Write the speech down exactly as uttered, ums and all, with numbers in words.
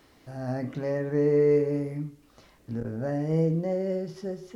éclairer le vin nécessaire.